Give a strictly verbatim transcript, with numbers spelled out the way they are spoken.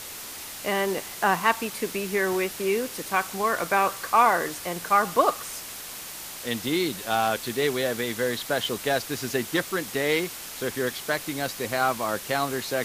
and uh, happy to be here with you to talk more about cars and car books. Indeed. Uh, today we have a very special guest. This is a different day, so if you're expecting us to have our calendar section